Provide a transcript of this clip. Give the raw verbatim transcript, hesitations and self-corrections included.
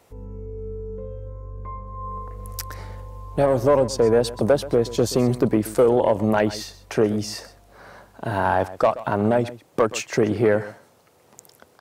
Now, I thought I'd say this, but this place just seems to be full of nice trees. Uh, I've got a nice birch tree here.